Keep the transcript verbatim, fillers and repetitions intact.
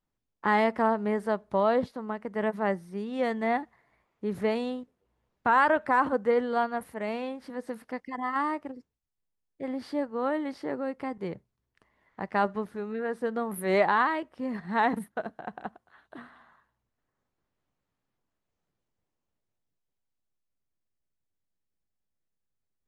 Aí aquela mesa posta, uma cadeira vazia, né? E vem, para o carro dele lá na frente, você fica, caraca, ele ele chegou, ele chegou e cadê? Acaba o filme e você não vê. Ai, que raiva.